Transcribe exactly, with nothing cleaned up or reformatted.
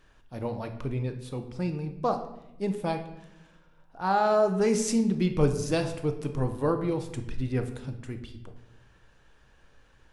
I don't like putting it so plainly, but in fact, uh, they seem to be possessed with the proverbial stupidity of country people.